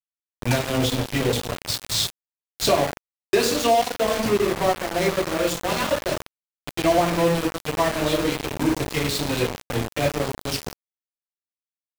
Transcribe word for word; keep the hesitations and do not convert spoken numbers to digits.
And then there's an appeals process. So this is all done through the Department of Labor. There is one outlet. If you don't want to go to the Department of Labor, you can move the case into the federal district